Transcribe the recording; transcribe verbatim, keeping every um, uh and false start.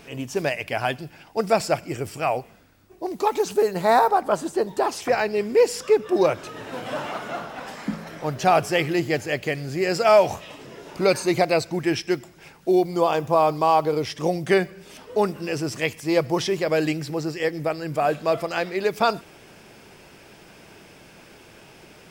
in die Zimmerecke halten. Und was sagt Ihre Frau? Um Gottes Willen, Herbert, was ist denn das für eine Missgeburt? Und tatsächlich, jetzt erkennen Sie es auch. Plötzlich hat das gute Stück oben nur ein paar magere Strunke. Unten ist es recht sehr buschig, aber links muss es irgendwann im Wald mal von einem Elefant.